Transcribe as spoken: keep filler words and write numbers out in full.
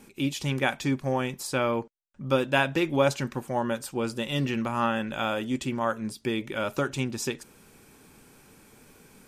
Each team got two points. So, but that big Western performance was the engine behind uh, U T Martin's big uh, thirteen to six.